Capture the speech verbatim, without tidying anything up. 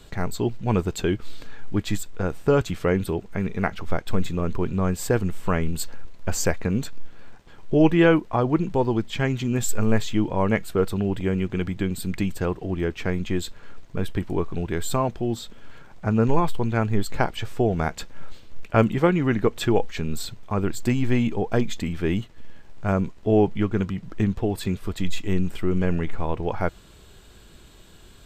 cancel, one of the two, which is uh, thirty frames, or in, in actual fact twenty-nine point nine seven frames a second. Audio, I wouldn't bother with changing this unless you are an expert on audio and you're going to be doing some detailed audio changes. Most people work on audio samples. And then the last one down here is capture format. Um, you've only really got two options, either it's D V or H D V, um, or you're going to be importing footage in through a memory card or what have you.